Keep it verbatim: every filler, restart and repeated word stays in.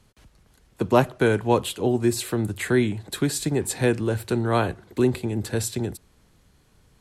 The blackbird watched all this from the tree, twisting its head left and right, blinking and testing its